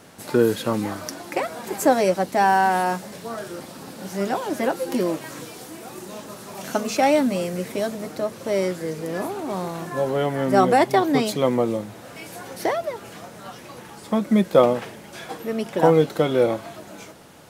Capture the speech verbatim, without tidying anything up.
זה שמה. כן, אתה צריך, אתה... זה לא, זה לא בדיוק. חמישה ימים לחיות בתוך זה, זה לא... רוב היום הם זה הרבה יותר נעים. מחוץ למלון. בסדר. זאת אומרת מיטה. ומקלט. כל להתקלח.